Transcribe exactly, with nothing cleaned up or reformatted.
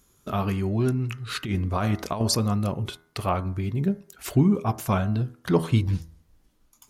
Areolen stehen weit auseinander und tragen wenige, früh abfallende Glochiden.